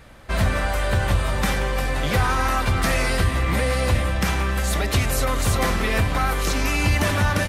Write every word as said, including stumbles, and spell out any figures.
Já, ty, my, jsme ti, co k sobě patří, nemáme